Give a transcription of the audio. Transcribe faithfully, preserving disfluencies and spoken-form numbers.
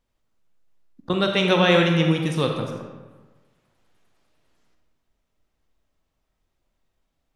どんな点がバイオリンに向いてそうだったんですか？